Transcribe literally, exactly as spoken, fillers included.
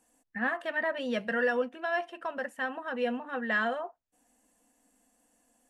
Ah, qué maravilla. Pero la última vez que conversamos habíamos hablado